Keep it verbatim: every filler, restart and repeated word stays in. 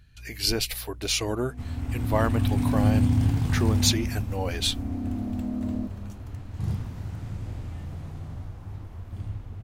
exist for disorder, environmental crime, truancy, and noise.